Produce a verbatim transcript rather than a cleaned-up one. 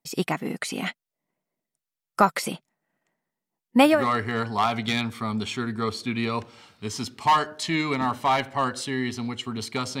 ikävyyksiä. Kaksi. Ne jo... Grower here, live again from the Sure to Grow studio. This is part two in our five-part series in which we're discussing